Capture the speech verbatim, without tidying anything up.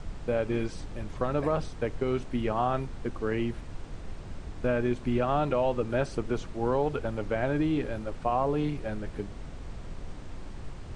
that is in front of us, that goes beyond the grave, that is beyond all the mess of this world and the vanity and the folly and the